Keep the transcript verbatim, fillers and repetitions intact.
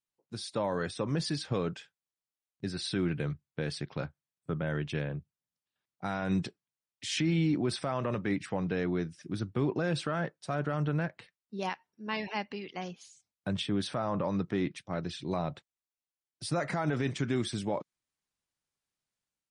the story. So Missus Hood is a pseudonym, basically, for Mary Jane. And she was found on a beach one day with, it was a bootlace, right? Tied around her neck? Yeah, mohair bootlace. And she was found on the beach by this lad. So that kind of introduces what